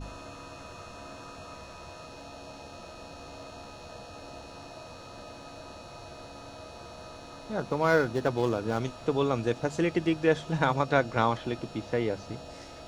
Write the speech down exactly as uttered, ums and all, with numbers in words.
হ্যাঁ, তোমার যেটা বললা যে আমি তো বললাম যে ফ্যাসিলিটি দিক দিয়ে আসলে আমরা গ্রাম আসলে একটু পিছাই আছি।